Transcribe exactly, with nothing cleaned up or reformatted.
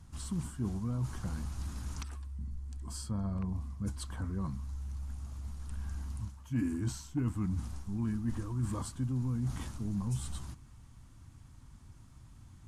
some fuel, but okay. So let's carry on. Day seven. Oh, here we go. We've lasted a week almost.